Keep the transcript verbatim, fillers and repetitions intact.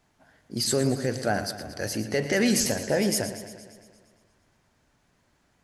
y soy mujer trans, ponte así, te, te avisan, te avisan.